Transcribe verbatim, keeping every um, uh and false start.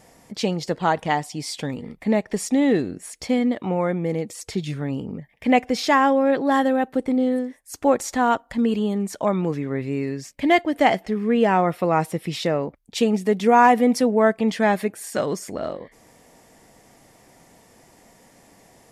Change the podcast you stream. Connect the snooze. ten more minutes to dream. Connect the shower, lather up with the news, sports talk, comedians, or movie reviews. Connect with that three-hour philosophy show. Change the drive into work in traffic so slow.